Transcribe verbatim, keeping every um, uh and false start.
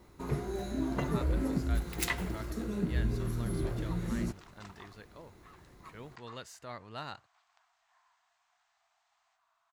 What happened was I just started it at the end, so I was learning to switch off mine, and he was like, oh, cool, well let's start with that.